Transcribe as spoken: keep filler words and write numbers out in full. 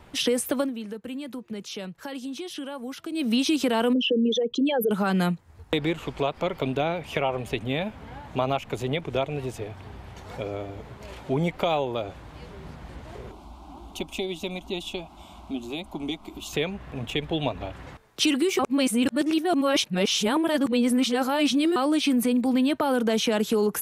Шестован вилда принят упнычы. Харгинче шира вушкане вичи хирарымышы межакине азырғаны. Бир шутлат бар, кымда хирарым сетне, манашка сетне бударны дезе. Уникаллы. Чепчевич замертече, мүдзе кумбек сем, унчем пулманға. Чиргүш опмайзыр бәдливе мәш мәш ямраду бенезнішляға жнеме алы жинзен бұлныне палырдашы археолог